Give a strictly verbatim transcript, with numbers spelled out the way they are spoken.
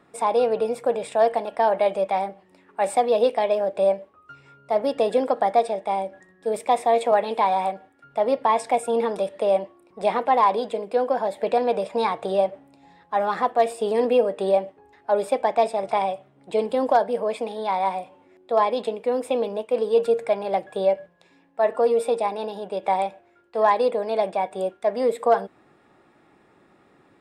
सारे एविडेंस को डिस्ट्रॉय करने का ऑर्डर देता है और सब यही कर रहे होते हैं। तभी तेजुन को पता चलता है कि उसका सर्च वारंट आया है। तभी पास्ट का सीन हम देखते हैं जहाँ पर आरी जुनक्यों को हॉस्पिटल में देखने आती है और वहाँ पर सियोन भी होती है और उसे पता चलता है जुनक्यों को अभी होश नहीं आया है। तो आरी जुनक्यों से मिलने के लिए जिद करने लगती है पर कोई उसे जाने नहीं देता है। तो आरी रोने लग जाती है। तभी उसको